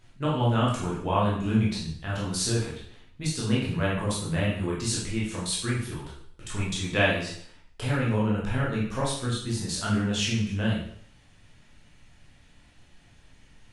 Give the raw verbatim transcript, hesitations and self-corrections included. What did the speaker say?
Not long afterward, while in Bloomington, out on the circuit, Mister Lincoln ran across the man who had disappeared from Springfield between two days, carrying on an apparently prosperous business under an assumed name.